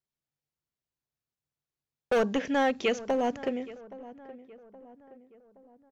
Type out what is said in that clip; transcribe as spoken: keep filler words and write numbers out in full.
Отдых на оке с палатками.